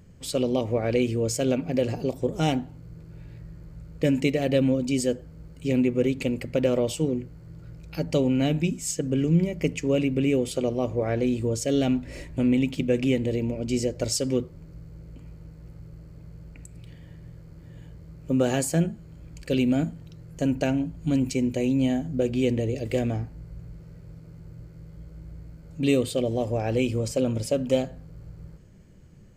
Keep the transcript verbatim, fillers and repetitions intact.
Sallallahu alaihi wasallam adalah Al-Quran, dan tidak ada mukjizat yang diberikan kepada Rasul atau Nabi sebelumnya kecuali beliau Sallallahu alaihi wasallam memiliki bagian dari mukjizat tersebut. Pembahasan kelima tentang mencintainya bagian dari agama. Beliau Sallallahu alaihi wasallam bersabda,